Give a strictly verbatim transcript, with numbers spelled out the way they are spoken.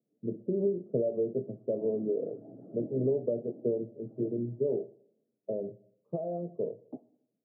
The two collaborated for several years, making low-budget films including Joe and Cry Uncle.